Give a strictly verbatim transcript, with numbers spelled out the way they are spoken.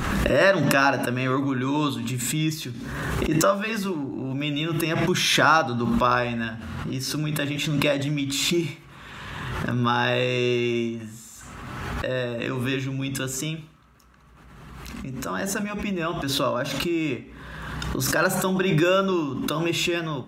Era um cara também orgulhoso, difícil. E talvez o, o menino tenha puxado do pai, né? Isso muita gente não quer admitir, mas é, eu vejo muito assim. Então essa é a minha opinião, pessoal. Acho que os caras estão brigando, estão mexendo